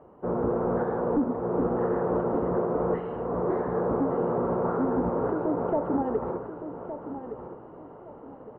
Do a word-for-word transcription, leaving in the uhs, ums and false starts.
Just catch my lips. Just catch my lips.